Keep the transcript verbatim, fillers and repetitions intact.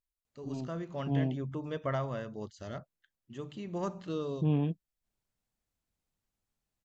तो हम्म, उसका भी कंटेंट हम्म, यूट्यूब में पड़ा हुआ है बहुत सारा, जो कि बहुत अ, हम्म,